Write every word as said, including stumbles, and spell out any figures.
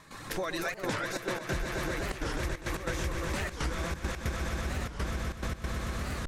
Party like a restaurant.